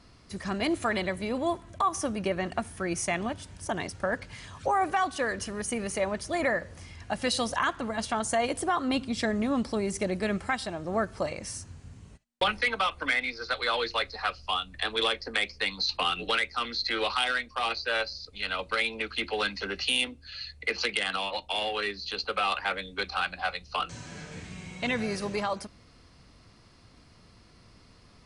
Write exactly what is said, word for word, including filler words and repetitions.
To come in for an interview will also be given a free sandwich, it's a nice perk, or a voucher to receive a sandwich later. Officials at the restaurant say it's about making sure new employees get a good impression of the workplace. One thing about Primanti's is that we always like to have fun, and we like to make things fun. When it comes to a hiring process, you know, bringing new people into the team, it's, again, all, always just about having a good time and having fun. Interviews will be held tomorrow.